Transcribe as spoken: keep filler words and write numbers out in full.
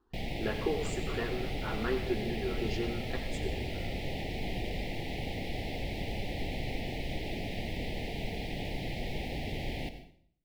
La Cour suprême a maintenu le régime actuel.